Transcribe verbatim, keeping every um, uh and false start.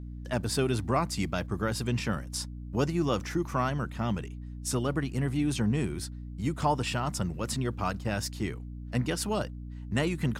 Episode is brought to you by Progressive Insurance. Whether you love true crime or comedy, celebrity interviews or news, you call the shots on what's in your podcast queue. And guess what? Now you can call